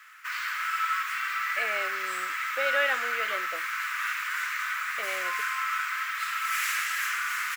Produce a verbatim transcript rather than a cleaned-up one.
Eh, pero era muy violento. Eh,